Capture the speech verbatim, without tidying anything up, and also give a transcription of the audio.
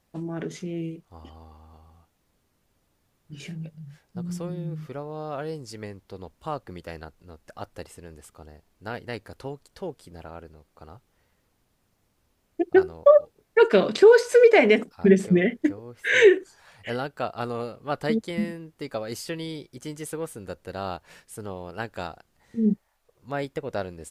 もあるし、あ一緒に。ー、うなんかそういうん。フラワーアレンジメントのパークみたいなのってあったりするんですかね。ない、ないか、冬季、冬季ならあるのかな。あの、なんか、教室みたいなやつあ、教、ですね。教室。え、なんか、あの、まあ、体験っていうか、まあ一緒に一日過ごすんだったら、その、なんか、うん。前行ったことあるんです